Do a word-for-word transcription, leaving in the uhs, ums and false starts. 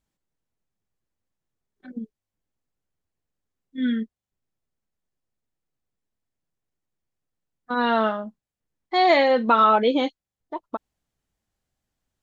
Ừ. Ừ. À, thế bò đi ha. Chắc